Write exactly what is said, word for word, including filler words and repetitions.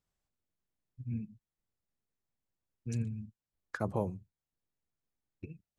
อืมอืมครับผม